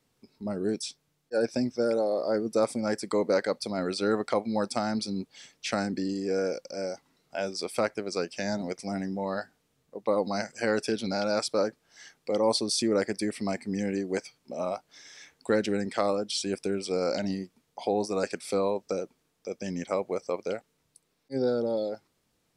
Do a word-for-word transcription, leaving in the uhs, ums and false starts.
my roots. I think that uh, I would definitely like to go back up to my reserve a couple more times and try and be uh, uh, as effective as I can with learning more about my heritage in that aspect, but also see what I could do for my community with uh, graduating college, see if there's uh, any holes that I could fill that, that they need help with up there. That uh,